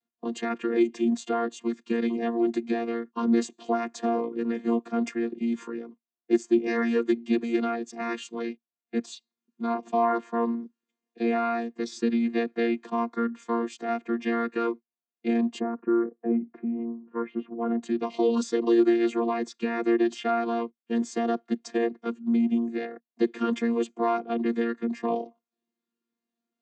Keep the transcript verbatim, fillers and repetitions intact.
Well, chapter eighteen starts with getting everyone together on this plateau in the hill country of Ephraim. It's the area of the Gibeonites, actually. It's not far from Ai, the city that they conquered first after Jericho. In chapter eighteen, verses one and two, the whole assembly of the Israelites gathered at Shiloh and set up the tent of meeting there. The country was brought under their control.